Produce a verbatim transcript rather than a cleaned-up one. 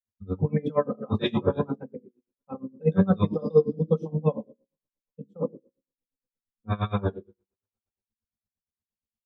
ঘূর্ণিঝড় না থাকে, এই জন্য যত দ্রুত সম্ভব